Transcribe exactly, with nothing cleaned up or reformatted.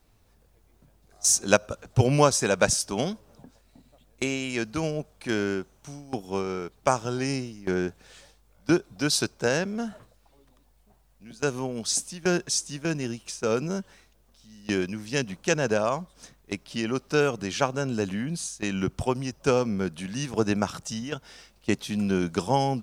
La, pour moi, c'est la baston. Et donc, euh, pour euh, parler euh, de, de ce thème, nous avons Steven, Steven Erikson, qui euh, nous vient du Canada et qui est l'auteur des Jardins de la Lune. C'est le premier tome du Livre des Martyrs, qui est une grande